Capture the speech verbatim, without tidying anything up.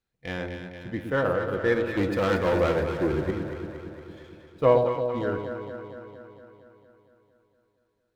And to be fair, the data sheets aren't all that intuitive either. So you're